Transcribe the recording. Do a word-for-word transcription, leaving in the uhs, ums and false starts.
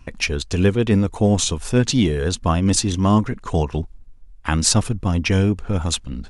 lectures delivered in the course of thirty years by Missus Margaret Caudle, and suffered by Job her husband.